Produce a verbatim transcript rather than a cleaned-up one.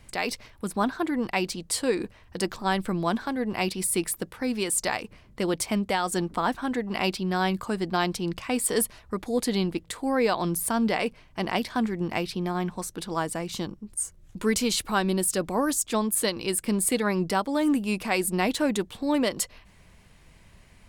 date was one hundred eighty-two, a decline from one hundred eighty-six the previous day. There were ten thousand five hundred eighty-nine COVID nineteen cases reported in Victoria on Sunday and eight hundred eighty-nine hospitalisations. British Prime Minister Boris Johnson is considering doubling the U K's NATO deployment